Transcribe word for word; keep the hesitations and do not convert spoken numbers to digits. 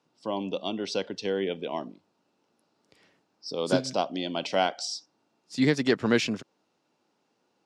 from the Undersecretary of the Army. So, so that stopped me in my tracks. So you have to get permission from